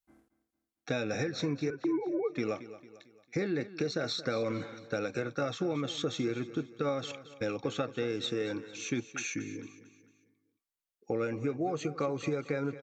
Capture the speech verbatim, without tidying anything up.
Täällä Helsinki tila. Helle kesästä on tällä kertaa Suomessa siirrytty taas melko sateiseen syksyyn. Olen jo vuosikausia käynyt